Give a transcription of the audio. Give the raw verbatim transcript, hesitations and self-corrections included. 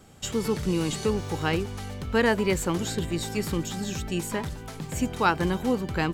suas opiniões pelo correio para a Direção dos Serviços de Assuntos de Justiça, situada na Rua do Campo,